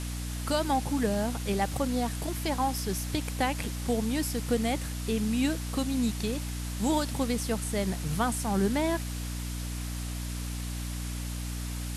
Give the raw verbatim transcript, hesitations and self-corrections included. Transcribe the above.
Comme en couleur est la première conférence spectacle pour mieux se connaître et mieux communiquer. Vous retrouvez sur scène Vincent Lemaire,